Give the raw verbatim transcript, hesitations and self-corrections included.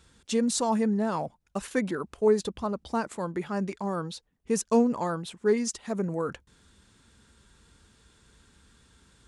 Jim saw him now, a figure poised upon a platform behind the arms, his own arms raised heavenward.